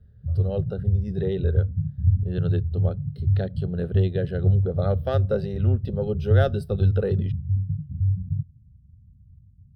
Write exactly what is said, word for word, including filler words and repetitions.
Una volta finiti i trailer mi sono detto ma che cacchio me ne frega, cioè comunque Final Fantasy l'ultimo che ho giocato è stato il tredici.